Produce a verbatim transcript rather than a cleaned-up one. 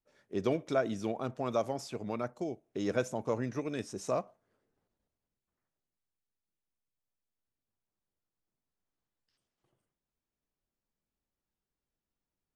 Et donc là, ils ont un point d'avance sur Monaco. Et il reste encore une journée, c'est ça?